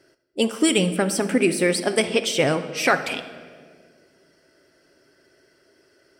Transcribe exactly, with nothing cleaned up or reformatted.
including from some producers of the hit show Shark Tank.